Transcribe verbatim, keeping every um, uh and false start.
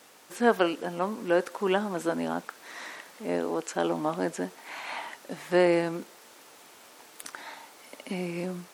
זה, אבל אני לא, לא את כולם, אז אני רק רוצה לומר את זה. ו...